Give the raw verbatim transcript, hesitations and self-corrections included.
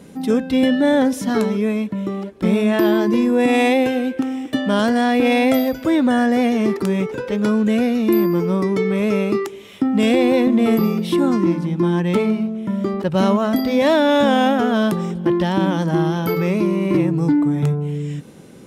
Jutima sayo peadiwe malaye pui male kwe tengo ne mangome ne ne li shole jimare tabawa tia matala me mukwe